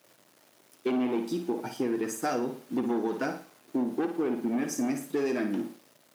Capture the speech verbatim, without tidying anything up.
En el equipo ajedrezado de Bogotá jugó por el primer semestre del año.